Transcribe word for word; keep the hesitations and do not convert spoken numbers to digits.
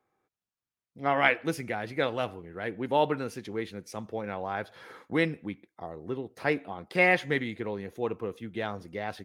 All right, listen, guys, you got to level with me, right? We've all been in a situation at some point in our lives when we are a little tight on cash. Maybe you could only afford to put a few gallons of gas in